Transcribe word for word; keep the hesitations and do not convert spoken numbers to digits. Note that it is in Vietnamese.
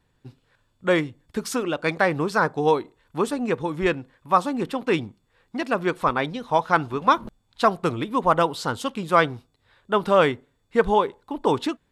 Đây thực sự là cánh tay nối dài của hội với doanh nghiệp hội viên và doanh nghiệp trong tỉnh, nhất là việc phản ánh những khó khăn vướng mắc trong từng lĩnh vực hoạt động sản xuất kinh doanh. Đồng thời, hiệp hội cũng tổ chức